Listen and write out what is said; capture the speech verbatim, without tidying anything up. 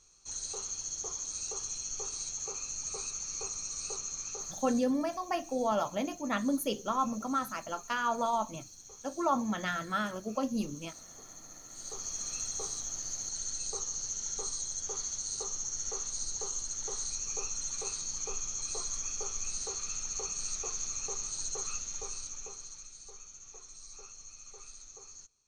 คนเยอะมึงไม่ต้องไปกลัวหรอกแล้วเนี่ยกูนัดมึงสิบรอบมึงก็มาสายไปแล้วเก้ารอบเนี่ยแล้วกูรอมึงมานานมากแล้วกูก็หิวเนี่ย